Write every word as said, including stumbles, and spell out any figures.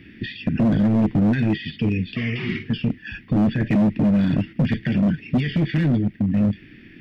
Siempre me hablo con nadie, si estoy aislado, eso conoce a que no pueda afectar a nadie. Y eso frena la tendencia.